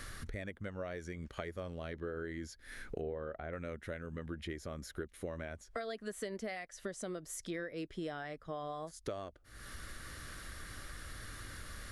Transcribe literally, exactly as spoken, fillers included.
panic memorizing Python libraries, or, I don't know, trying to remember JSON script formats. Or like the syntax for some obscure A P I call. Stop.